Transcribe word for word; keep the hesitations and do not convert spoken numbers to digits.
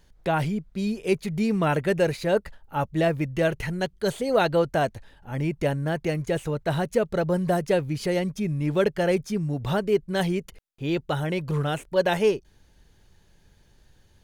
काही पी.एच.डी. मार्गदर्शक आपल्या विद्यार्थ्यांना कसे वागवतात आणि त्यांना त्यांच्या स्वतःच्या प्रबंधाच्या विषयांची निवड करायची मुभा देत नाहीत हे पाहणे घृणास्पद आहे.